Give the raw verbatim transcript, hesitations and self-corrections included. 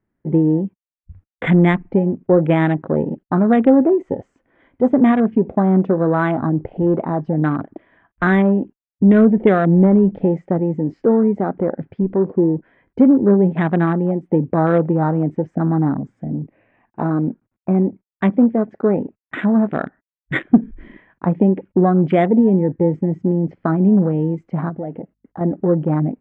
be connecting organically on a regular basis. Doesn't matter if you plan to rely on paid ads or not. I know that there are many case studies and stories out there of people who didn't really have an audience. They borrowed the audience of someone else. And, um, and I think that's great. However, I think longevity in your business means finding ways to have like a, an organic